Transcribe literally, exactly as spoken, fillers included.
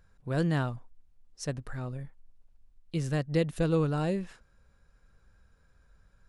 "Well now," said the Prowler, "is that dead fellow alive?"